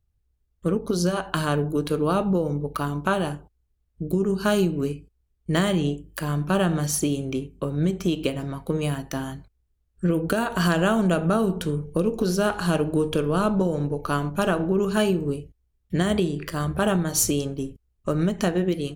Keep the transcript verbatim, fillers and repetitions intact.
orikuza aha ruguuto rwa bombo Kampala Gulu Highway nari Kampala Masindi omu miti igana makumi ataano. Ruga aha roundabout orikuza aha ruguuto rwa bombo Kampala Gulu Highway nari Kampala Masindi omu miti abiri